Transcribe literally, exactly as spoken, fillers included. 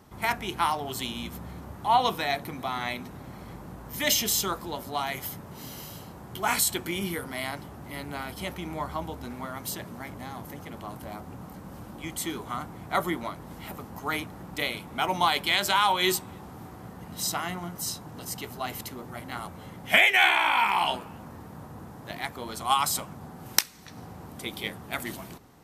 Happy Hallows Eve. All of that combined. Vicious circle of life. Blessed to be here, man. And I uh, can't be more humbled than where I'm sitting right now thinking about that. You too, huh? Everyone, have a great day. Metal Mike, as always, in the silence, let's give life to it right now. Hey now! The echo is awesome. Take care, everyone.